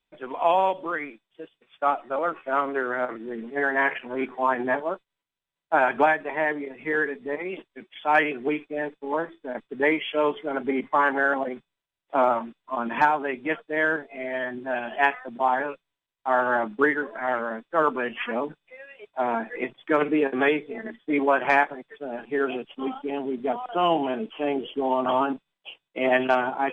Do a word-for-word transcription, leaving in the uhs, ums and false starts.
of all breeds. This is Scott Miller, founder of the International Equine Network. Uh, glad to have you here today. It's an exciting weekend for us. Uh, today's show is going to be primarily um, on how they get there and uh, at the bio, our uh, breeder, our uh, thoroughbred show. Uh, it's going to be amazing to see what happens uh, here this weekend. We've got so many things going on, and uh, I